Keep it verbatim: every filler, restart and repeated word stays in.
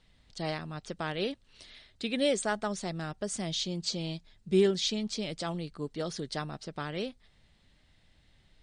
ကြားရမှာဖြစ်ပါတယ်။ဒီကနေ့စားတောက်ဆိုင်မှာပတ်စံရှင်းချင်း bill ရှင်းချင်းအကြောင်းတွေကိုပြောဆိုကြမှာဖြစ်ပါတယ်။